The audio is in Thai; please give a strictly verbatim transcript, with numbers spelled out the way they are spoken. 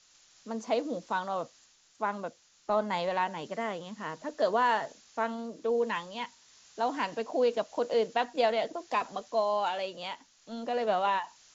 มันใช้หูฟังเราแบบฟังแบบตอนไหนเวลาไหนก็ได้เงี้ยค่ะถ้าเกิดว่าฟังดูหนังเนี้ยเราหันไปคุยกับคนอื่นแป๊บเดียวเนี่ยต้องกลับมาก่ออะไรเงี้ยอืมก็เลยแบบว่า